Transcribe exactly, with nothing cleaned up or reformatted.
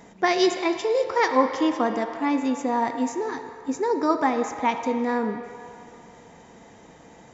But it's actually quite okay for the price. It's uh, it's not it's not gold but it's platinum.